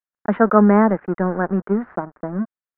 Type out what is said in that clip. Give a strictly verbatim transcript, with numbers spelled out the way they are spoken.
I shall go mad if you don't let me do something.